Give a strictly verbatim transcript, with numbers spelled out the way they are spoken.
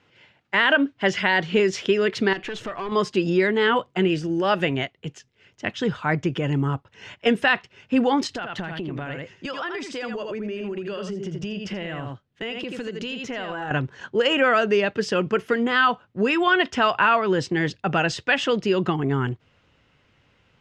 Adam has had his Helix mattress for almost a year now, and he's loving it. It's it's actually hard to get him up. In fact, he won't stop, stop talking about, about it. You'll, You'll understand, understand what we mean when he goes into detail. Thank, Thank you for, for the, the detail, detail, Adam, later on the episode. But for now, we want to tell our listeners about a special deal going on.